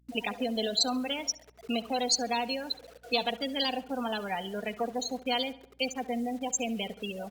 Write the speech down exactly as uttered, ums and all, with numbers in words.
aplicación de los hombres, mejores horarios y a partir de la reforma laboral, los recortes sociales, esa tendencia se ha invertido.